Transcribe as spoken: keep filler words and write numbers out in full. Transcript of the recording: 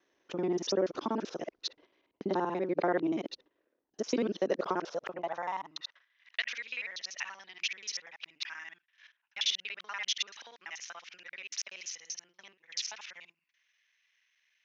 between a sort of conflict, and I, regarding it, assumed that the conflict would never end. But for years, as Alan and Teresa reckoning time, I should be obliged to withhold myself from the great spaces and linger suffering.